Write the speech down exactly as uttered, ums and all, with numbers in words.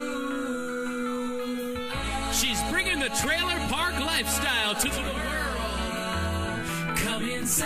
She's bringing the trailer park lifestyle to the world. Come inside.